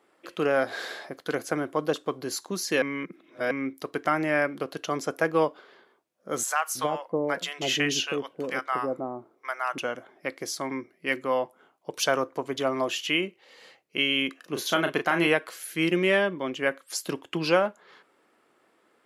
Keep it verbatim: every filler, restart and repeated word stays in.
które, które chcemy poddać pod dyskusję, to pytanie dotyczące tego, za co na dzień dzisiejszy odpowiada menadżer, jakie są jego obszary odpowiedzialności i lustrzane pytanie, jak w firmie bądź jak w strukturze